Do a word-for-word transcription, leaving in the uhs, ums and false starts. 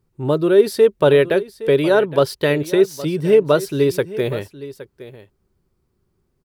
मदुरई से पर्यटक Periyar bus stand से सीधे बस ले सकते हैं।